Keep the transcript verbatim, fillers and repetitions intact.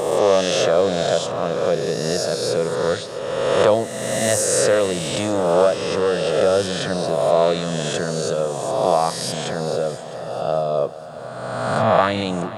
on the show, and that's on in this episode, of course, don't necessarily do what George does in terms of volume, in terms of blocks, in terms of uh, binding